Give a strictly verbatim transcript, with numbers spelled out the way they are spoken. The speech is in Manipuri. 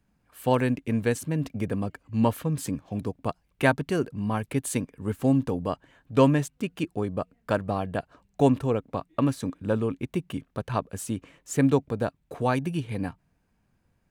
ꯐꯣꯔꯦꯟ ꯏꯟꯚꯦꯁꯠꯃꯦꯟꯠꯒꯤꯗꯃꯛ ꯃꯐꯝꯁꯤꯡ ꯍꯣꯡꯗꯣꯛꯄ, ꯀꯦꯄꯤꯇꯦꯜ ꯃꯥꯔꯀꯦꯠꯁꯤꯡ ꯔꯤꯐꯣꯔꯝ ꯇꯧꯕ, ꯗꯣꯃꯦꯁꯇꯤꯛꯀꯤ ꯑꯣꯏꯕ ꯀꯔꯕꯥꯔꯗ ꯀꯣꯝꯊꯣꯔꯛꯄ ꯑꯃꯁꯨꯡ ꯂꯂꯣꯜ ꯏꯇꯤꯛꯀꯤ ꯄꯊꯥꯞ ꯑꯁꯤ ꯁꯦꯝꯗꯣꯛꯄꯗ ꯈ꯭ꯋꯥꯏꯗꯒꯤ ꯍꯦꯟꯅ